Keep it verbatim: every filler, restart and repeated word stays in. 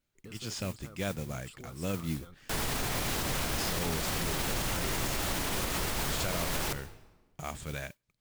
get yourself together. Like, I love you. So shout out to her uh, for that.